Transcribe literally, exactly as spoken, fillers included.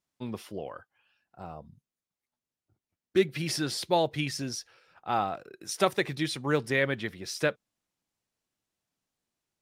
the floor. Um, big pieces, small pieces, uh, stuff that could do some real damage if you step